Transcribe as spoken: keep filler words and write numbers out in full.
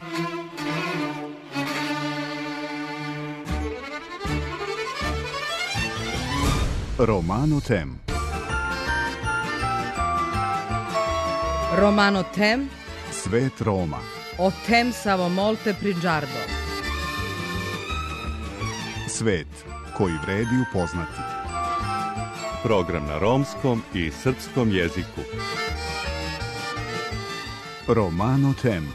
Roman o tem. Roman o tem. Svet Roma. O tem samo molte priđardo. Svet koji vredi upoznati. Program na romskom i srpskom jeziku. Roman o tem.